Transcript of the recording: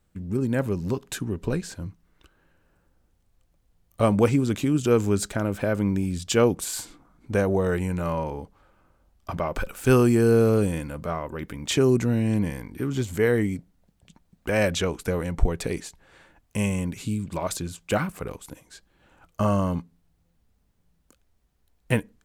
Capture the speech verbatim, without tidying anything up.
you really never looked to replace him. Um, what he was accused of was kind of having these jokes that were, you know, about pedophilia and about raping children. And it was just very bad jokes that were in poor taste. And he lost his job for those things. Um, and